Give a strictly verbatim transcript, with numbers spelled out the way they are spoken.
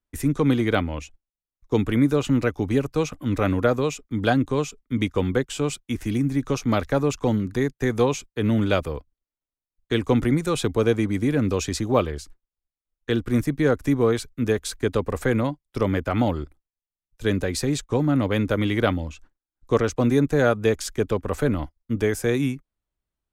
cinco miligramos. Comprimidos recubiertos, ranurados, blancos, biconvexos y cilíndricos marcados con D T dos en un lado. El comprimido se puede dividir en dosis iguales. El principio activo es dexketoprofeno trometamol, treinta y seis coma noventa miligramos, correspondiente a dexketoprofeno, D C I,